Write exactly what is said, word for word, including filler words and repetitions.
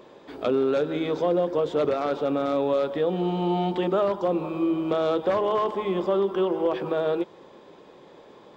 الذي خلق سبع سماوات طباقا ما ترى في خلق الرحمن